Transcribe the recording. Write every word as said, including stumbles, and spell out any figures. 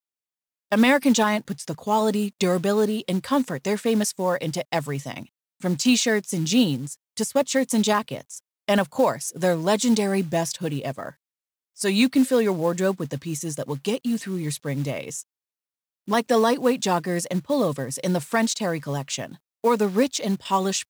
American Giant puts the quality, durability, and comfort they're famous for into everything, from t-shirts and jeans to sweatshirts and jackets, and of course, their legendary best hoodie ever. So you can fill your wardrobe with the pieces that will get you through your spring days. Like the lightweight joggers and pullovers in the French Terry collection, or the rich and polished